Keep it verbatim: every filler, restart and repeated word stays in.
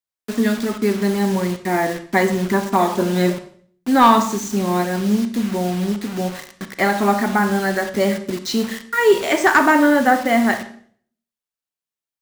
O feijão tropeiro da minha mãe, cara, faz muita falta. Não é... Nossa senhora, muito bom, muito bom. Ela coloca a banana da terra fritinha. Aí, essa, a banana da terra